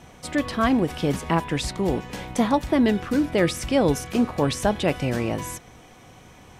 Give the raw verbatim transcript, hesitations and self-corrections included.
extra time with kids after school to help them improve their skills in core subject areas.